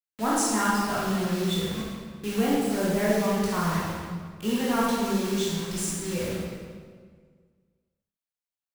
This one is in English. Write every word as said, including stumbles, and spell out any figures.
Once mounted on the illusion, we went for a very long time, even after the illusion disappeared.